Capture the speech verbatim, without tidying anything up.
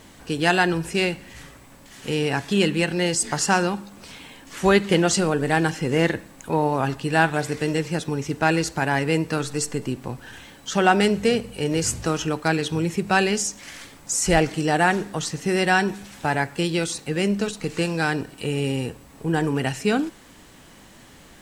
que ya la anuncié eh, aquí el viernes pasado, fue que no se volverán a ceder o alquilar las dependencias municipales para eventos de este tipo. Solamente en estos locales municipales se alquilarán o se cederán para aquellos eventos que tengan eh, una numeración